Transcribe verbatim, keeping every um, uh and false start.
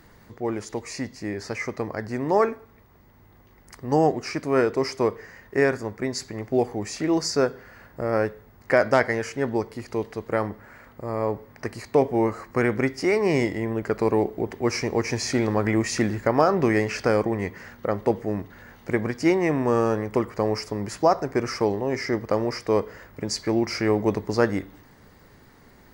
поле Сток-Сити со счетом один ноль. Но учитывая то, что Эвертон, в принципе, неплохо усилился, э, да, конечно, не было каких-то вот прям э, таких топовых приобретений, именно которые вот очень-очень сильно могли усилить команду. Я не считаю Руни прям топовым приобретением, э, не только потому, что он бесплатно перешел, но еще и потому, что, в принципе, лучшие его годы позади.